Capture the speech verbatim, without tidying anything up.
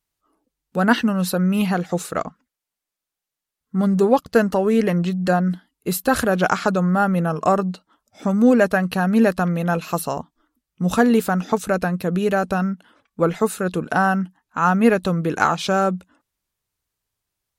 ونحن نسميها الحفرة. منذ وقت طويل جدا استخرج أحد ما من الأرض حمولة كاملة من الحصى، مخلفا حفرة كبيرة، والحفرة الآن عامرة بالأعشاب